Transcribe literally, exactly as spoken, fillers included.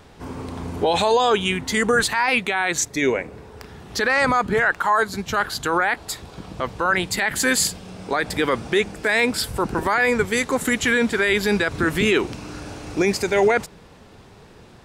Well, hello YouTubers, how you guys doing? Today I'm up here at Cars and Trucks Direct of Boerne, Texas. I'd like to give a big thanks for providing the vehicle featured in today's in-depth review. Links to their website